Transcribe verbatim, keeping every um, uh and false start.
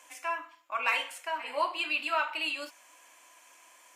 का और लाइक्स का। आई होप ये वीडियो आपके लिए यूज